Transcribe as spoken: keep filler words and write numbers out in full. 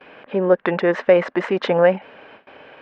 He looked into his face beseechingly.